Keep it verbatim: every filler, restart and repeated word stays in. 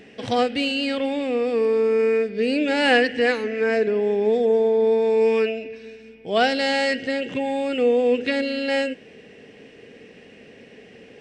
خبير بما تعملون ولا تكونوا كالذين